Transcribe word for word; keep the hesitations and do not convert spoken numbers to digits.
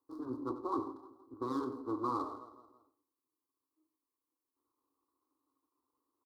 This is the point. There's the rub.